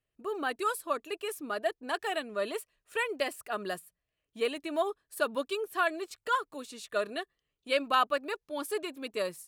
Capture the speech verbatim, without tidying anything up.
بہٕ متیوس ہوٹلٕ کس مدد نہٕ کرن وٲلس فرنٹ ڈیسک عملس ییٚلہ تمو سۄ بکنگ ژھانڈنٕچ کانٛہہ کوشش کٔر نہٕ ییٚمہ باپت مےٚ پونسہٕ دِتمٕتۍ ٲسۍ۔